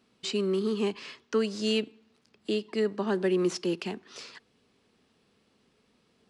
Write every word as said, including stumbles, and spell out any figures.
Machine नहीं है तो ये एक बहुत बड़ी मिस्टेक है।